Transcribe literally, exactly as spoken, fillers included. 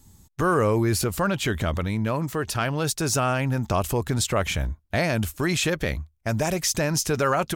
Burrow is a furniture company known for timeless design and thoughtful construction, and free shipping, and that extends to their outdoor